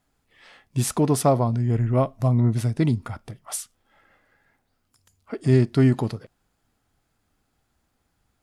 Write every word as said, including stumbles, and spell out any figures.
Discord サーバーの ユーアールエル は番組ウェブサイトにリンク貼ってあります。はい、えー、ということで。